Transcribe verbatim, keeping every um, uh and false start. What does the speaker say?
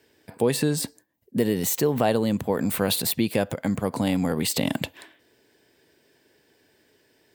voices, that it is still vitally important for us to speak up and proclaim where we stand.